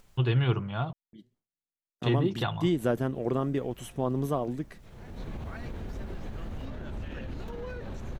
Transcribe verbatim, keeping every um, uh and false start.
Bunu demiyorum ya. Şey Tamam değil ki ama. bitti. Zaten oradan bir otuz puanımızı aldık.